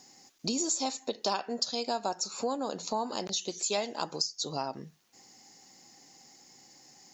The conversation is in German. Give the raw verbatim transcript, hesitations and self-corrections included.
Dieses Heft mit Datenträger war zuvor nur in Form eines speziellen Abos zu haben.